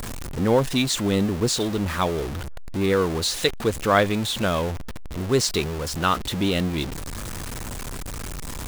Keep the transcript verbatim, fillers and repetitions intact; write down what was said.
The northeast wind whistled and howled. The air was thick with driving snow, and Wisting was not to be envied.